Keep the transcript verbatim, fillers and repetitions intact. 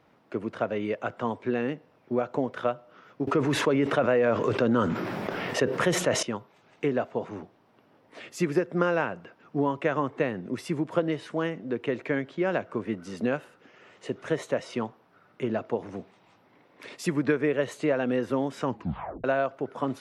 que vous travaillez à temps plein ou à contrat, ou que vous soyez travailleur autonome. Cette prestation est là pour vous. Si vous êtes malade ou en quarantaine, ou si vous prenez soin de quelqu'un qui a la covid dix-neuf, cette prestation est là pour vous. Si vous devez rester à la maison sans tout à l'heure pour prendre